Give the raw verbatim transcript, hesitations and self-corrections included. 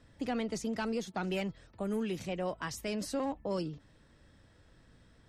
prácticamente sin cambios o también con un ligero ascenso hoy.